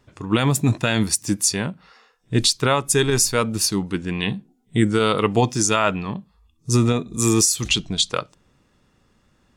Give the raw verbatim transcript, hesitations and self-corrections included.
Проблемът с на тази инвестиция е, че трябва целият свят да се обедини и да работи заедно, за да, за да се случат нещата.